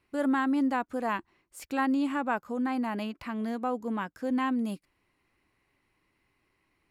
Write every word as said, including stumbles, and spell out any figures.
बोरमा मेन्दाफोरा सिख्लानि हाबाखौ नायनानै थांनो बावगोमाखो ना म्निख.